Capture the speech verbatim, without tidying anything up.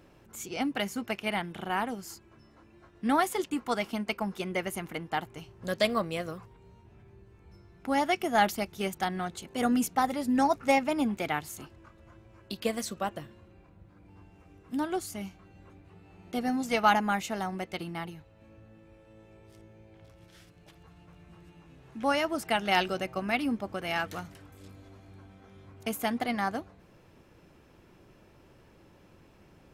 Siempre supe que eran raros. No es el tipo de gente con quien debes enfrentarte. No tengo miedo. Puede quedarse aquí esta noche, pero mis padres no deben enterarse. ¿Y qué de su pata? No lo sé. Debemos llevar a Marshall a un veterinario. Voy a buscarle algo de comer y un poco de agua. ¿Está entrenado?